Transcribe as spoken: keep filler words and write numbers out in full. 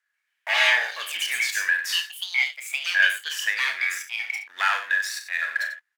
all of the instruments as the same loudness and